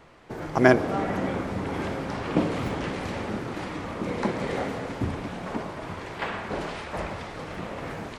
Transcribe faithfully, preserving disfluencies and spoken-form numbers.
아멘.